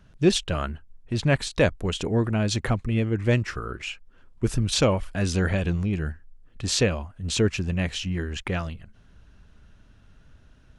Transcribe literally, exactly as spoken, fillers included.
This done, his next step was to organize a company of adventurers, with himself as their head and leader, to sail in search of the next year's galleon.